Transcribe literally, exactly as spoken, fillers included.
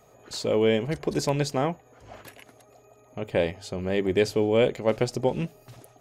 So um, if I put this on this now. Okay, so maybe this will work if I press the button.